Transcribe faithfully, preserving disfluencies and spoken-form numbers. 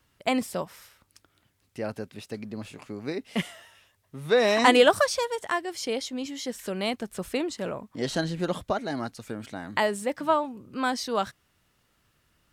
אין סוף. תיארת את ושתגידי משהו חיובי. ו... אני לא חושבת, אגב, שיש מישהו ששונא את הצופים שלו. יש אנשים שלא אכפת להם מהצופים שלהם. אז זה כבר משהו אחר.